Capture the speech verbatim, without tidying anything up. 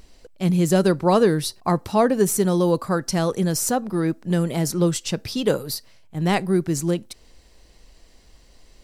and his other brothers are part of the Sinaloa cartel in a subgroup known as Los Chapitos, and that group is linked